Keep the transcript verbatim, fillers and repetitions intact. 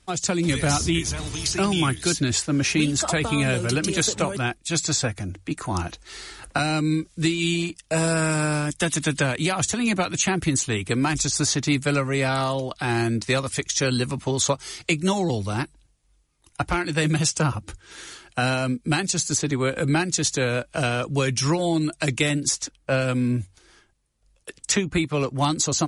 I was telling you this about the... Oh, my goodness, the machine's taking over. Let me just stop that. Just a second. Be quiet. Um, the... Uh, da, da, da, da. Yeah, I was telling you about the Champions League and Manchester City, Villarreal, and the other fixture, Liverpool. So ignore all that. Apparently they messed up. Um, Manchester City were... Uh, Manchester uh, were drawn against... Um, two people at once or something